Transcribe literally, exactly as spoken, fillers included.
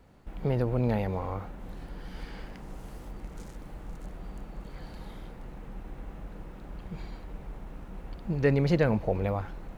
ไม่รู้พูดไงอะหมอเดือนนี้ไม่ใช่เดือนของผมเลยวะ